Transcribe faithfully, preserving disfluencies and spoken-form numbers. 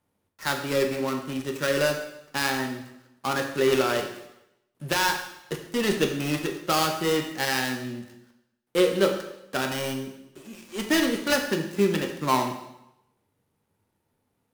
have the Obi-Wan teaser trailer, and honestly, like, that, as soon as the music started and it looked stunning, it's only, it's less than two minutes long,